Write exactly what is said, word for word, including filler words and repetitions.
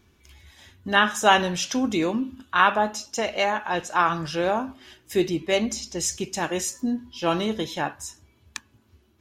Nach seinem Studium arbeitete er als Arrangeur für die Band des Gitarristen Johnny Richards.